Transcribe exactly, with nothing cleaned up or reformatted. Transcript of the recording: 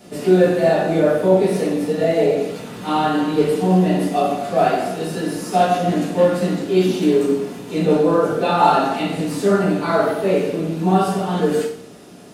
It's good that we are focusing today on the atonement of Christ. This is such an important issue in the Word of God and concerning our faith. We must understand